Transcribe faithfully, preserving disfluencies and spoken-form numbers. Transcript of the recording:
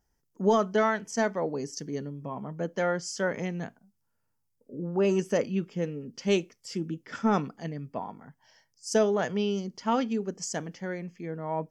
well, there aren't several ways to be an embalmer, but there are certain ways that you can take to become an embalmer. So let me tell you what the Cemetery and Funeral